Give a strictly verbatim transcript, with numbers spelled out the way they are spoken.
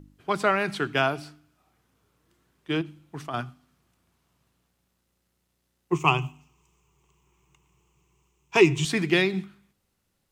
What's our answer, guys? Good? We're fine. We're fine. Hey, did you see the game?